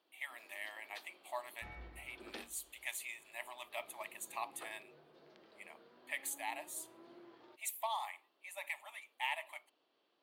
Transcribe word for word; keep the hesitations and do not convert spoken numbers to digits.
here and there, and I think part of it, Hayden, is because he's never lived up to like his top ten, you know, pick status. He's fine. He's like a really adequate